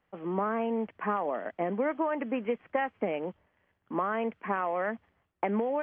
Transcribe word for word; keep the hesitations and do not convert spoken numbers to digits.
of mind power. And we're going to be discussing mind power and more